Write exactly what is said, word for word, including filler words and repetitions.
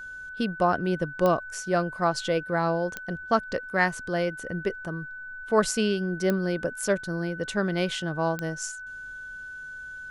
"He bought me the books," young Crossjay growled, and plucked at grass blades and bit them, foreseeing dimly but certainly the termination of all this.